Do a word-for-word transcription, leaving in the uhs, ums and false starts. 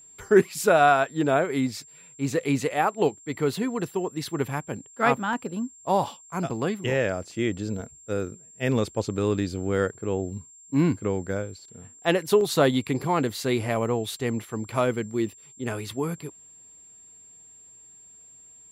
for his, uh, you know, his his his outlook, because who would have thought this would have happened? Great uh, marketing. Oh, unbelievable! Uh, yeah, it's huge, isn't it? The endless possibilities of where it could all mm. could all go. So. And it's also, you can kind of see how it all stemmed from COVID with, you know, his work at